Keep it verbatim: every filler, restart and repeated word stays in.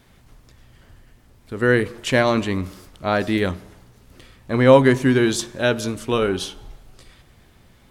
It's a very challenging idea. And we all go through those ebbs and flows.